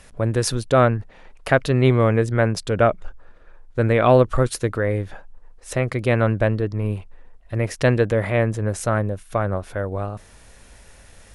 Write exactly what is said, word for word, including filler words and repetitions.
When this was done, Captain Nemo and his men stood up. Then they all approached the grave, sank again on bended knee, and extended their hands in a sign of final farewell.